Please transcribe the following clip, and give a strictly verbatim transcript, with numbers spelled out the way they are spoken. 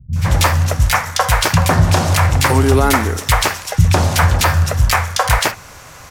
Cody Lander.